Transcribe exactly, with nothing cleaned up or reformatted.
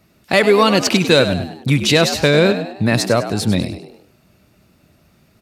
Hey everyone, it's Keith Urban. You just heard Messed Up As Me.